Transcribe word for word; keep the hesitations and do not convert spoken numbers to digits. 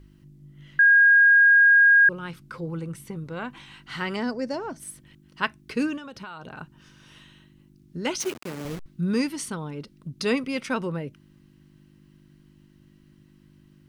Life calling Simba, hang out with us. Hakuna Matata. Let it go, move aside, don't be a troublemaker.